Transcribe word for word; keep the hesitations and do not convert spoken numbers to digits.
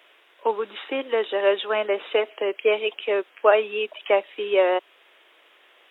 Au bout du fil, je rejoins le chef Pierrick Poirier du Café euh,